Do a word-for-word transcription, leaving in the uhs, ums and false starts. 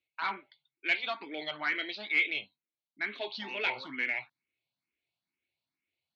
เอ้าแล้วที่เราตกลงกันไว้มันไม่ใช่เอ๊ะนี่นั้นเขาคิวเขาหลังสุดเลยนะ